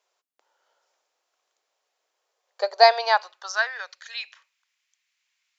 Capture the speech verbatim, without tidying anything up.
когда меня тут позовет клип